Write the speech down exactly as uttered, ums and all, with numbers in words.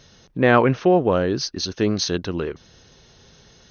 Now, in four ways is a thing said to live.